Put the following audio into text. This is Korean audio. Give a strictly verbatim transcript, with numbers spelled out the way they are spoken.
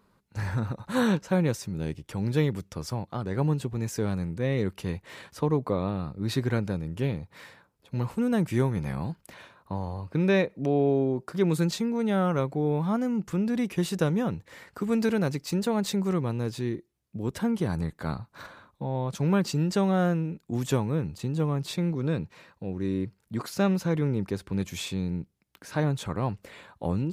사연이었습니다. 이게 경쟁이 붙어서 아 내가 먼저 보냈어야 하는데 이렇게 서로가 의식을 한다는 게 정말 훈훈한 귀여움이네요. 어 근데 뭐 그게 무슨 친구냐라고 하는 분들이 계시다면 그분들은 아직 진정한 친구를 만나지 못한 게 아닐까. 어 정말 진정한 우정은, 진정한 친구는 어, 우리 육삼사육님께서 보내주신 사연처럼 언,